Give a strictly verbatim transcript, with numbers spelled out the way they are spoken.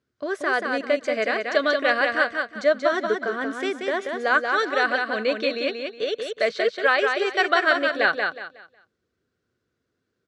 उस आदमी का चेहरा चमक रहा था जब वह दुकान से दस लाखवां ग्राहक होने के लिए एक स्पेशल प्राइज लेकर बाहर निकला।